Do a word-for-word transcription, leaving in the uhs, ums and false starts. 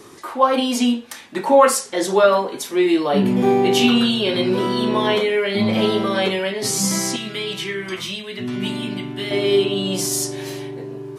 quite easy. The chords as well, it's really like a G and an E minor and an A minor and a C major, a G with a B in the bass.